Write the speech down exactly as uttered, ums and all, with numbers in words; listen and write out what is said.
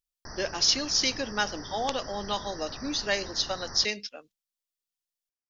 De asylsiker moat him hâlde oan nochal wat húsregels fan it sintrum.